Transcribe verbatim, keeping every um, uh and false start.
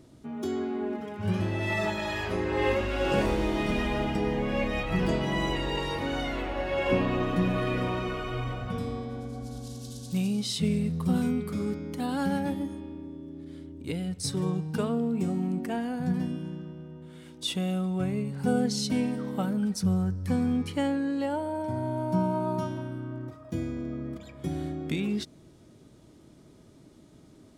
你习惯孤单，也足够勇敢，却为何喜欢坐等天亮？